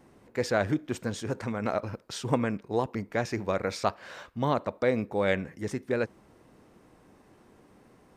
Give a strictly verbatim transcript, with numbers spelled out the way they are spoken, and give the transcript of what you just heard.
kesää hyttysten syötämänä Suomen Lapin käsivarressa maata penkoen ja sitten vielä